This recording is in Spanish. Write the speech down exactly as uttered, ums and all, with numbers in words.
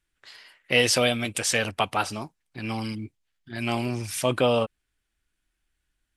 es obviamente ser papás, ¿no? En un, en un foco